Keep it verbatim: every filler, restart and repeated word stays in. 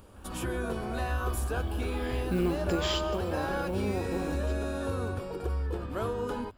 Ну ты что?